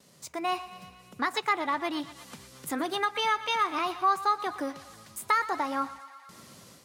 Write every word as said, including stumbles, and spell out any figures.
聞くねマジカルラブリー紬のピュアピュア愛放送局スタートだよ。